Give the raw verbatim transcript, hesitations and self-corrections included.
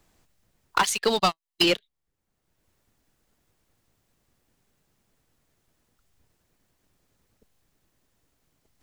así como para vivir.